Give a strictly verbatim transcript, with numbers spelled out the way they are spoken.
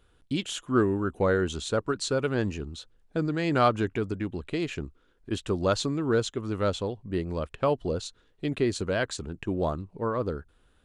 Each screw requires a separate set of engines, and the main object of the duplication is to lessen the risk of the vessel being left helpless in case of accident to one or other.